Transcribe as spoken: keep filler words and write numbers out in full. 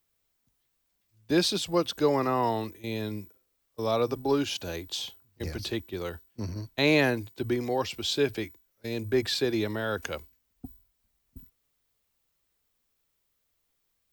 This is what's going on in a lot of the blue states in yes. particular, mm-hmm. and to be more specific, in big city America.